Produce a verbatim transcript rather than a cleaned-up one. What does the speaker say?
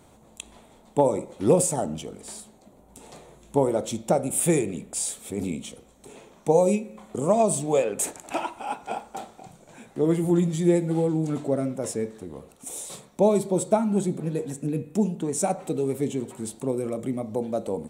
poi Los Angeles, poi la città di Phoenix, Fenice, poi Roswell, dove ci fu l'incidente con l'uno nel quarantasette, poi spostandosi nel, nel punto esatto dove fecero esplodere la prima bomba atomica.